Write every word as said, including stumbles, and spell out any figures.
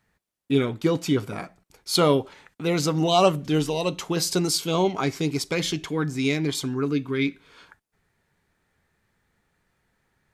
you know, guilty of that. So there's a lot of there's a lot of twists in this film. I think especially towards the end, there's some really great